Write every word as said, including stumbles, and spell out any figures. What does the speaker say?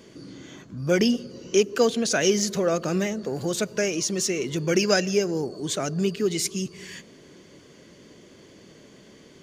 बड़ी एक का उसमें साइज़ थोड़ा कम है, तो हो सकता है इसमें से जो बड़ी वाली है वो उस आदमी की हो जिसकी